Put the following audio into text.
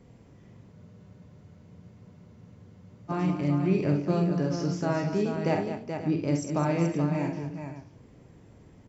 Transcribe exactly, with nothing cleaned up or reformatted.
And reaffirm the society that we aspire to have.